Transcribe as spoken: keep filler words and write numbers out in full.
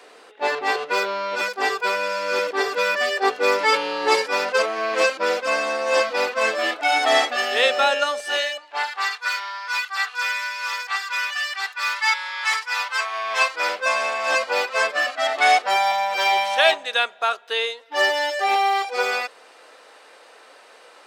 Et balancer. Scendi da parte.